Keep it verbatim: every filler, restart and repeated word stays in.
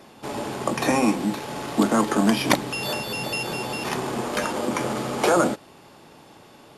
Obtained without permission. Kevin.